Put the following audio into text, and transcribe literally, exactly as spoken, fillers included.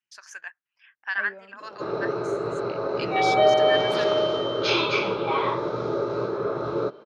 الشخص ده، فأنا عندي اللي أيوه. هو أول ما أحس إن الشخص ده مثلًا